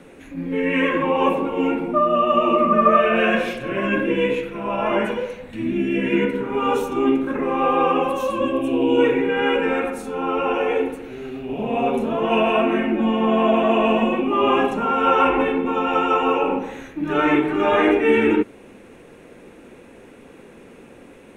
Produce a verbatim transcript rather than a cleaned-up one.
Dein Kleid will